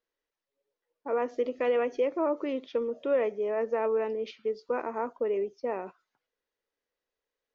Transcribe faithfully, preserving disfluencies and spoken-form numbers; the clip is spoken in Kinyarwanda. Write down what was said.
Abasirikare bakekwaho kwica umuturage bazaburanishirizwa ahakorewe icyaha.